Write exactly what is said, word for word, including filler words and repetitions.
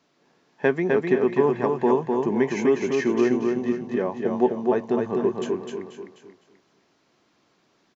Having a capable helper to make sure the children did their homework lightened her load too.